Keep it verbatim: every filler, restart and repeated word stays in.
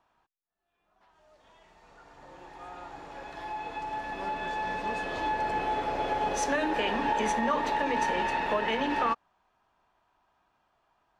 Smoking is not permitted on any part.